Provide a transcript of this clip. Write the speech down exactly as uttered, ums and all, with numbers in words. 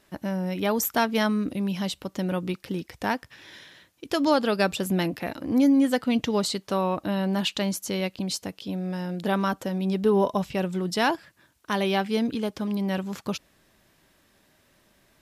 Ja ustawiam, Michaś potem robi klik, tak? I to była droga przez mękę. Nie, nie zakończyło się to na szczęście jakimś takim dramatem i nie było ofiar w ludziach, ale ja wiem, ile to mnie nerwów kosztuje.